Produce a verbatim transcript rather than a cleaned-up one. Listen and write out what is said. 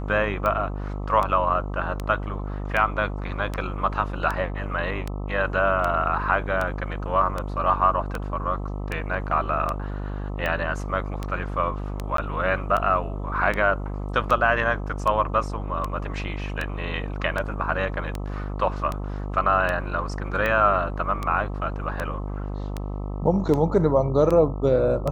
باقي بقى تروح لو هت... هتاكله. في عندك هناك المتحف الأحياء المائية، ده حاجة كانت وهم بصراحة. رحت اتفرجت هناك على يعني أسماك مختلفة وألوان بقى وحاجة، تفضل قاعد هناك تتصور بس وما ما تمشيش، لأن الكائنات البحرية كانت تحفة. فأنا يعني لو اسكندرية تمام معاك فهتبقى حلوة. ممكن ممكن نبقى نجرب آه،